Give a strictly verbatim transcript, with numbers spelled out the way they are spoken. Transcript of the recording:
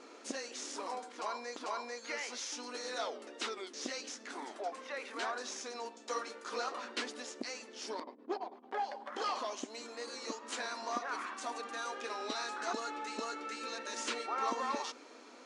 Take some. My niggas, my niggas will shoot it out till the chase come. Now this ain't no thirty club, bitch, this eight drum. Cost me, nigga, your time up. If you talk it down, get on line. Blood D, blood D, let that shit blow.